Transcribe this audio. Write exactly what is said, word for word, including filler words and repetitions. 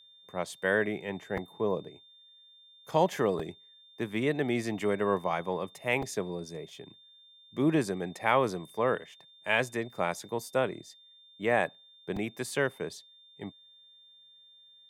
prosperity, and tranquility. Culturally, the Vietnamese enjoyed a revival of Tang civilization. Buddhism and Taoism flourished, as did classical studies. Yet, beneath the surface,